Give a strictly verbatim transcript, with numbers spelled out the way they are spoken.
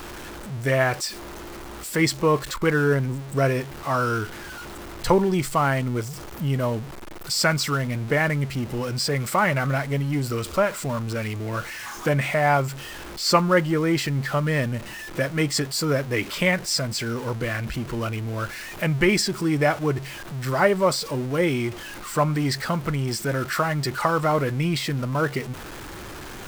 that Facebook, Twitter, and Reddit are totally fine with, you know, censoring and banning people and saying, fine, I'm not going to use those platforms anymore, then have some regulation come in that makes it so that they can't censor or ban people anymore. And basically that would drive us away from these companies that are trying to carve out a niche in the market.